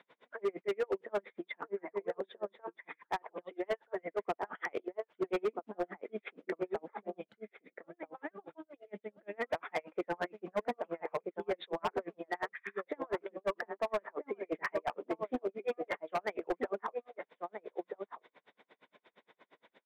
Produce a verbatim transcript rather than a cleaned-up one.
佢哋對於澳洲嘅市場係好有信心，但係同時咧，佢哋都覺得係咧自己覺得係之前咁受歡迎，之前咁。另外一個方面嘅證據咧，就係、是、其實我哋見到今年嘅投資嘅數額裏面咧，即係我哋見到更多嘅投資嘅其實係由原先嗰啲英人係咗嚟澳洲投，英人咗嚟澳洲投。